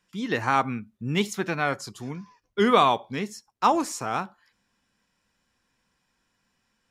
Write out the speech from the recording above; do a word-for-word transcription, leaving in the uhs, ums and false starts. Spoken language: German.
Spiele haben nichts miteinander zu tun, überhaupt nichts, außer